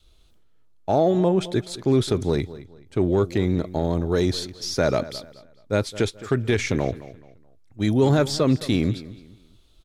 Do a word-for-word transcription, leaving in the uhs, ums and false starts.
almost exclusively to working on race setups. That's just traditional. We will have some teams